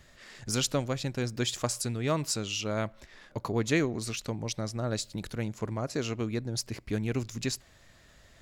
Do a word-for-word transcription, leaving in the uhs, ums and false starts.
Zresztą właśnie to jest dość fascynujące, że o Kołodzieju zresztą można znaleźć niektóre informacje, że był jednym z tych pionierów dwudziestego